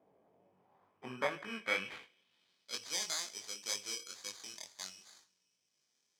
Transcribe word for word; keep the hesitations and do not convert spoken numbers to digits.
In banking terms, a G I B is a gradual accessing of funds.